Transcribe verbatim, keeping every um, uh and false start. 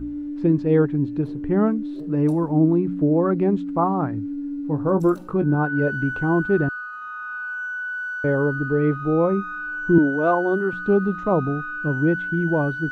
Since Ayrton's disappearance, they were only four against five, for Herbert could not yet be counted, and the air of the brave boy, who well understood the trouble of which he was the